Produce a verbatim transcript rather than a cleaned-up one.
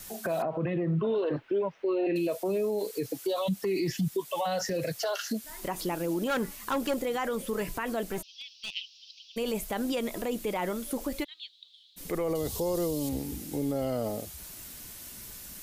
a poner en duda el triunfo del apruebo, efectivamente es un punto más hacia el rechazo. Tras la reunión, aunque entregaron su respaldo al presidente, ellos también reiteraron sus cuestionamientos. Pero a lo mejor una